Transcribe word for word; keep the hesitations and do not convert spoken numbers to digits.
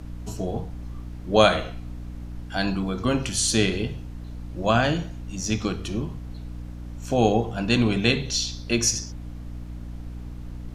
for y, and we're going to say y is equal to four, and then we let x